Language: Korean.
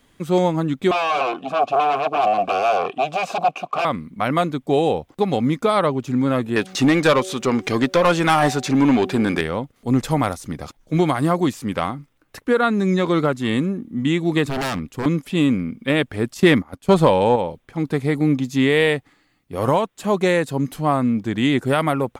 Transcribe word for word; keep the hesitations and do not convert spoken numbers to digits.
방송 한 육 개월 이상 진행을 하고 있는데 이지스 구축함 말만 듣고 그건 뭡니까? 라고 질문하기에 진행자로서 좀 격이 떨어지나 해서 질문을 못했는데요. 오늘 처음 알았습니다. 공부 많이 하고 있습니다. 특별한 능력을 가진 미국의 장함 존 핀의 배치에 맞춰서 평택 해군기지에 여러 척의 잠수함들이 그야말로